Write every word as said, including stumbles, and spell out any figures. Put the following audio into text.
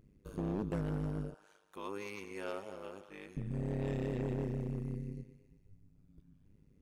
खुदा कोई यार है।